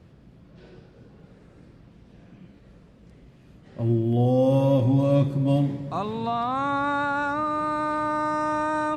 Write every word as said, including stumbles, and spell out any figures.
الله أكبر. الله